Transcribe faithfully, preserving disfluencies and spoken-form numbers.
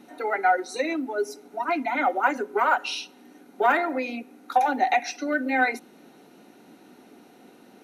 during our Zoom was, why now? Why the rush? Why are we calling an extraordinary